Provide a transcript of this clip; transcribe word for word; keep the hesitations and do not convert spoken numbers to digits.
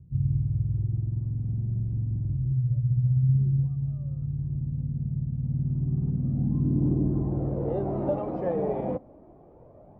In the noche.